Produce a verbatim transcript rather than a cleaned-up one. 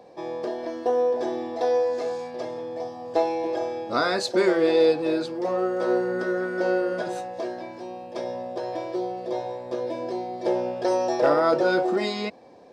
Thy spirit is worth. God the Creator.